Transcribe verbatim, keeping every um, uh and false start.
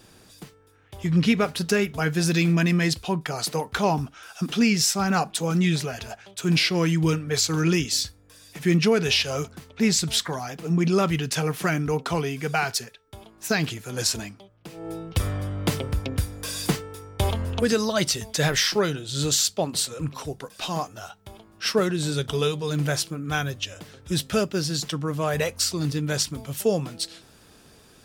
You can keep up to date by visiting money maze podcast dot com, and please sign up to our newsletter to ensure you won't miss a release. If you enjoy the show, please subscribe, and we'd love you to tell a friend or colleague about it. Thank you for listening. We're delighted to have Schroders as a sponsor and corporate partner. Schroders is a global investment manager whose purpose is to provide excellent investment performance